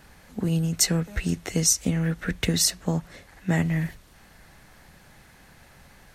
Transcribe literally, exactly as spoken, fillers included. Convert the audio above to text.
We need to repeat this in a reproducible manner.